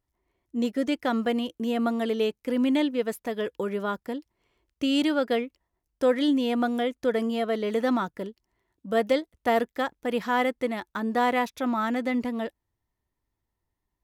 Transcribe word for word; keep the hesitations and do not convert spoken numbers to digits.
നികുതി company നിയമങ്ങളിലെ criminal വ്യവസ്ഥകൾ ഒഴിവാക്കൽ, തീരുവകൾ, തൊഴിൽ നിയമങ്ങൾ തുടങ്ങിയവ ലളിതമാക്കൽ, ബദൽ തർക്ക പരിഹാരത്തിന് അന്താരാഷ്ട്ര മാനദണ്ഡങ്ങൾ